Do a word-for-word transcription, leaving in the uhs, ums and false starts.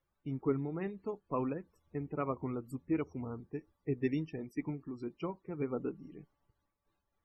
In quel momento Paulette entrava con la zuppiera fumante e De Vincenzi concluse ciò che aveva da dire.